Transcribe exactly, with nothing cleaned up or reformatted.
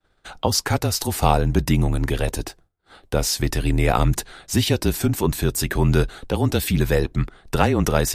aus katastrophalen Bedingungen gerettet. Das Veterinäramt sicherte fünfundvierzig Hunde, darunter viele Welpen, dreiunddreißig